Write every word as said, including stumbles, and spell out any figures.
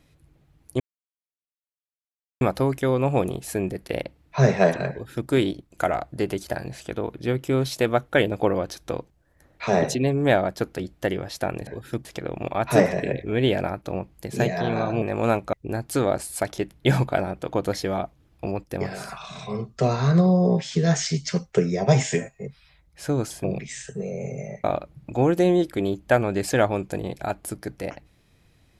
今東京の方に住んでて、はいはいはい。福井から出てきたんですけど、上京してばっかりの頃はちょっと、1はい。年目はちょっと行ったりはしたんですけど、もう暑くはいはいはい。て無理やなと思って、い最近はやもうね、もうなんか夏は避けようかなと今年は思ってー、いやー、ます。ほんとあの日差しちょっとやばいっすよね。そうですね。無理っすね。あ、ゴールデンウィークに行ったのですら本当に暑くて、